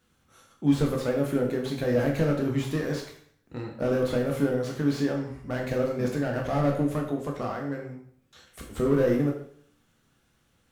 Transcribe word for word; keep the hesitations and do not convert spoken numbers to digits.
udsat for trænerfyring gennem sin karriere. Han kalder det jo hysterisk mm. at lave trænerfyringer, så kan vi se, om hvad han kalder det næste gang. Han bare har været god for en god forklaring, men for øvrigt er jeg enig med